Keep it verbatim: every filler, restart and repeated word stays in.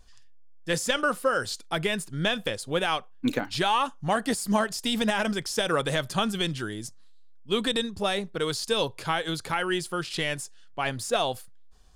December first against Memphis without okay. Ja, Marcus Smart, Steven Adams, et cetera. They have tons of injuries. Luka didn't play, but it was still Ky- it was Kyrie's first chance by himself.